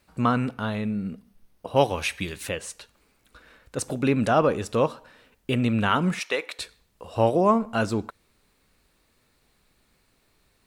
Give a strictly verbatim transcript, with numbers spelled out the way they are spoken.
man ein Horrorspielfest. Das Problem dabei ist doch, in dem Namen steckt Horror, also